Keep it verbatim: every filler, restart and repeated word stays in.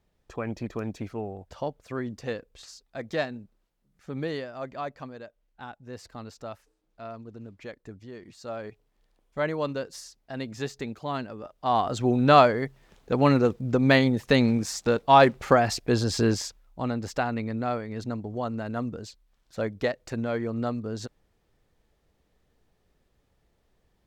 twenty twenty-four. Top three tips. Again, for me, I, I come at it at this kind of stuff um, with an objective view. So for anyone that's an existing client of ours will know that one of the, the main things that I press businesses on understanding and knowing is, number one, their numbers. So get to know your numbers.